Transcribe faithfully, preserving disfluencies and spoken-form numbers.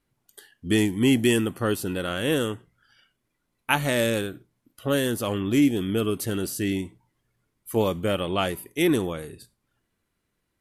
being me being the person that I am, I had plans on leaving Middle Tennessee for a better life anyways.